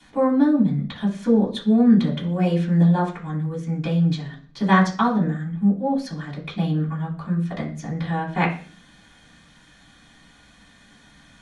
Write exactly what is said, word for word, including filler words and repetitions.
For a moment her thoughts wandered away from the loved one who was in danger to that other man who also had a claim on her confidence and her affection.